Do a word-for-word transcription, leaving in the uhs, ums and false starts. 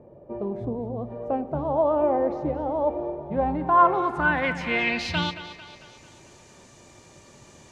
都说咱早儿小，远离大路在前上。